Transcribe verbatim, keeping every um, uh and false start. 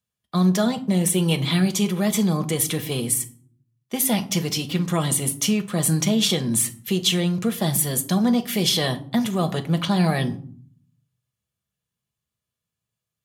on diagnosing inherited retinal dystrophies. This activity comprises two presentations featuring Professors Dominic Fisher and Robert McLaren.